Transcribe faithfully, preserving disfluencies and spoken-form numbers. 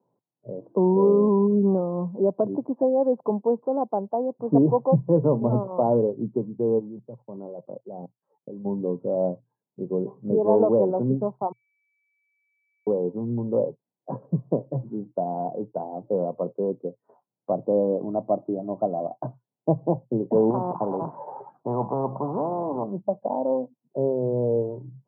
Este... Uy, no. Y aparte sí. que se haya descompuesto la pantalla, pues sí, tampoco... es lo más no. padre. Y que sí se ve bien chafona la, la, el mundo, o sea... Digo, me digo, lo güey, que los hizo famosos. Güey, es un mundo ex. está, está feo, aparte de que parte de una partida no jalaba. y que un jale. Digo, pero pues no, no está caro. Eh,